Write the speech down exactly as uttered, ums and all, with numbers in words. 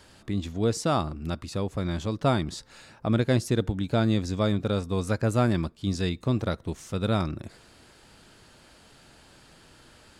pięć w U S A, napisał Financial Times. Amerykańscy republikanie wzywają teraz do zakazania McKinsey kontraktów federalnych.